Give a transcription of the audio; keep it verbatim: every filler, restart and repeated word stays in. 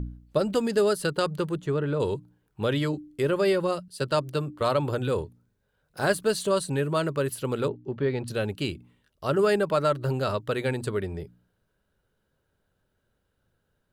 పంతొమ్మిదవ శతాబ్దపు చివరలో మరియు ఇరవైవ శతాబ్దం ప్రారంభంలో ఆస్బెస్టాస్ నిర్మాణ పరిశ్రమలో ఉపయోగించడానికి అనువైన పదార్థంగా పరిగణించబడింది.